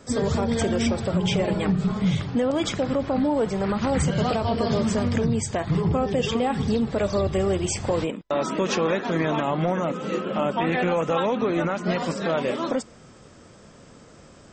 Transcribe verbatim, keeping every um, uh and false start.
акції до шостого червня. Невеличка група молоді намагалася потрапити до центру міста, проте шлях їм перегородили військові. сто чоловік, примерно, ОМОНа перекрило дорогу і нас не пускали.